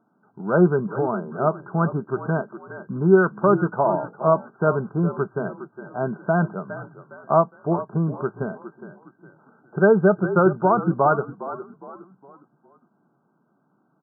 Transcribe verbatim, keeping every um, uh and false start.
Raven Coin up twenty percent, Near Protocol up seventeen percent, and Phantom up fourteen percent. Today's episode is brought to you by the